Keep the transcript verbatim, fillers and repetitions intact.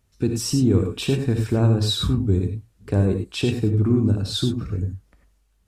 Specio ĉefe flava sube kaj ĉefe bruna supre.